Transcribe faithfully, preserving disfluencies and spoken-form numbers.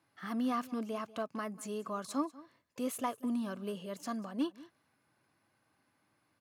हामी आफ्नो ल्यापटपमा जे गर्छौं त्यसलाई उनीहरूले हेर्छन् भनी